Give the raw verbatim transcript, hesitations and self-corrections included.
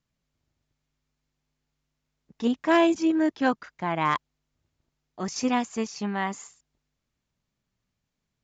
議会事務局からお知らせします。